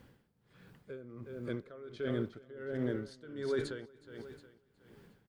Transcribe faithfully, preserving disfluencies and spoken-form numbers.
in encouraging and preparing and stimulating